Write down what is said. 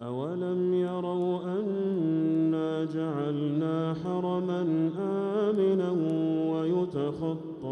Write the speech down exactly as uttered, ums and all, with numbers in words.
أولم يروا أنا جعلنا حرما آمنا ويتخطى